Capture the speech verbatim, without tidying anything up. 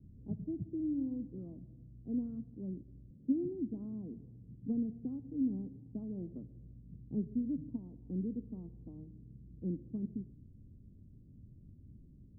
a fifteen-year-old girl, an athlete. Jamie died when a soccer net fell over, and she was caught under the crossbar in twenty